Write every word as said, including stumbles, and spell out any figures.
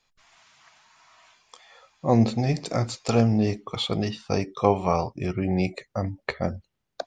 Ond nid at drefnu gwasanaethau gofal yw'r unig amcan.